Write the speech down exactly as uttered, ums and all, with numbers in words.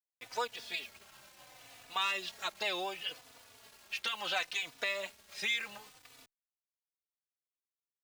Foi difícil, mas até hoje estamos aqui em pé, firmes.